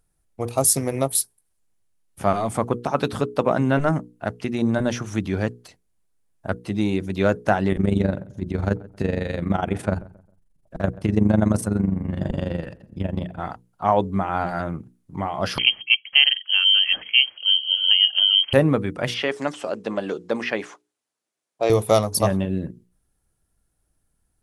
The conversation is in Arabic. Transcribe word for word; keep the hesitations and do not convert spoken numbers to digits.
وتحسن من نفسك. ف... فكنت حاطط خطة بقى ان انا ابتدي ان انا اشوف فيديوهات، ابتدي فيديوهات تعليمية، فيديوهات آه، معرفة. ابتدي ان انا مثلا آه، يعني أ- اقعد مع مع اشخاص. الانسان ما بيبقاش شايف نفسه قد ما اللي قدامه شايفه. ايوه فعلا صح. يعني